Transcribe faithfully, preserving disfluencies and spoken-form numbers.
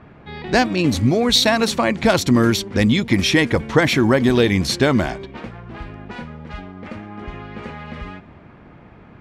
That means more satisfied customers than you can shake a pressure-regulating stem at.